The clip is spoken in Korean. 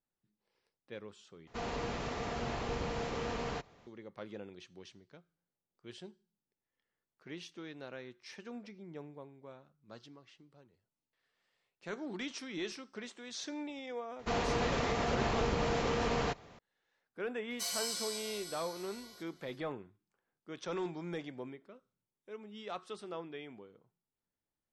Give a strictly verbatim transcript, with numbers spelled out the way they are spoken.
때로소이다. 우리가 발견하는 것이 무엇입니까? 그것은 그리스도의 나라의 최종적인 영광과 마지막 심판이에요. 결국 우리 주 예수 그리스도의 승리와 그런데 이 찬송이 나오는 그 배경, 그 전후 문맥이 뭡니까? 여러분 이 앞서서 나온 내용이 뭐예요?